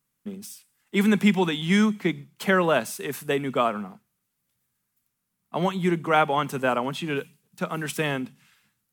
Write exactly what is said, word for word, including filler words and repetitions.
enemies, even the people that you could care less if they knew God or not. I want you to grab onto that. I want you to, to understand